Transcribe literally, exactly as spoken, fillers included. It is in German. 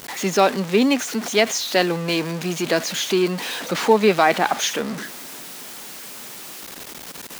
Sie sollten wenigstens jetzt Stellung nehmen, wie Sie dazu stehen, bevor wir weiter abstimmen.